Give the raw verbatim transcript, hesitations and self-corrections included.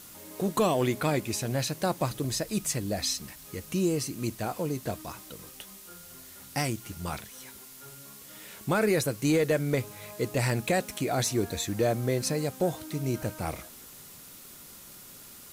Kuka oli kaikissa näissä tapahtumissa itse läsnä ja tiesi, mitä oli tapahtunut? Äiti Maria. Mariasta tiedämme, että hän kätki asioita sydämeensä ja pohti niitä tarkkaan.